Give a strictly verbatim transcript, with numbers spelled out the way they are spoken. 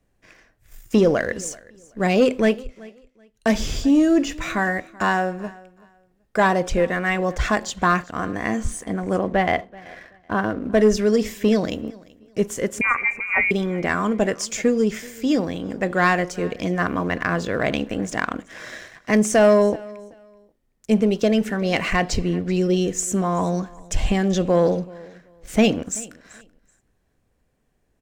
feelers, right? Like a huge part of gratitude, and I will touch back on this in a little bit, um, but is really feeling. It's it's not writing down, but it's truly feeling the gratitude in that moment as you're writing things down. And so in the beginning for me, it had to be really small, tangible things.